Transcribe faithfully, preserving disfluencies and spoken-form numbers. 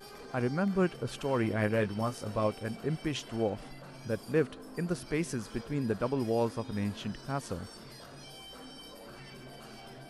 I remembered a story I read once about an impish dwarf that lived in the spaces between the double walls of an ancient castle.